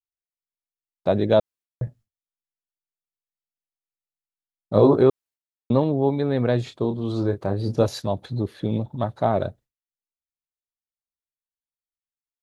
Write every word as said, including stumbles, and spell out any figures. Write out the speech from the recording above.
Tá ligado? Eu, eu não vou me lembrar de todos os detalhes da sinopse do filme, mas, cara,